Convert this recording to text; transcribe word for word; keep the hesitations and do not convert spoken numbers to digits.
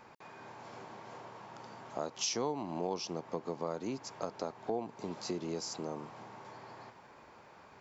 О чем можно поговорить о таком интересном?